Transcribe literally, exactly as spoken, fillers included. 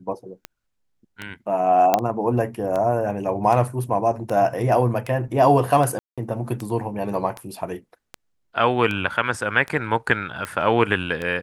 البصله. امم فانا بقول لك آه، يعني لو معانا فلوس مع بعض، انت ايه اول مكان، ايه اول خمس اماكن انت ممكن تزورهم يعني لو معاك فلوس حاليا؟ اول خمس اماكن ممكن في اول ال-